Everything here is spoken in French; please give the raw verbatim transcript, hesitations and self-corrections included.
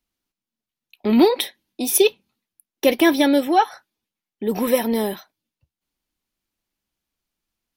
On monte, ici ? Quelqu'un vient me voir ? Le gouverneur.